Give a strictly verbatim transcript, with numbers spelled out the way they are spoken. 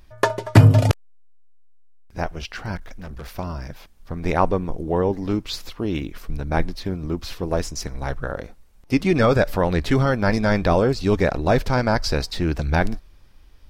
That was track number five from the album World Loops three from the Magnatune Loops for Licensing library. Did you know that for only two hundred ninety-nine dollars you'll get lifetime access to the Magnatune